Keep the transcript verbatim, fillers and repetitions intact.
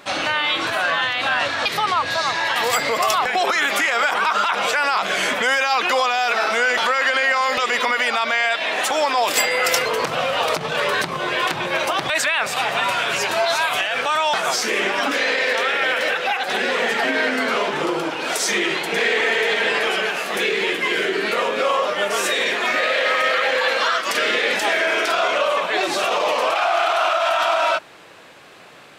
Nej, nej, nej. Två noll, två noll. Åh, är det T V? Tjena! Nu är det alkohol här. Nu är Bröggen igång och vi kommer vinna med två noll. Det är svensk. Bara sitt ner, sitt ner, sitt